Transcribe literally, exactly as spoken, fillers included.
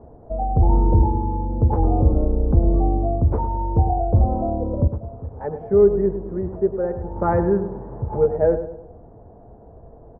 I'm sure these three simple exercises will help